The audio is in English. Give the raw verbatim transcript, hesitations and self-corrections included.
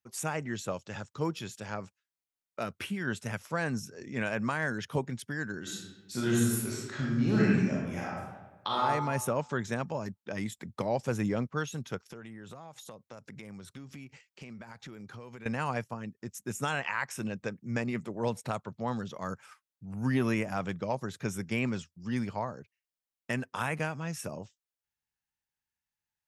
outside yourself, to have coaches, to have uh, peers, to have friends, you know, admirers, co-conspirators. So there's this community that we have. I myself, for example, I, I used to golf as a young person, took thirty years off, so thought the game was goofy, came back to it in COVID. And now I find it's it's not an accident that many of the world's top performers are really avid golfers, because the game is really hard. And I got myself